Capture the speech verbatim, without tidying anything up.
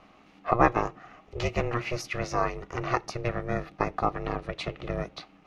However, Gigan refused to resign and had to be removed by Governor Richard Lewitt.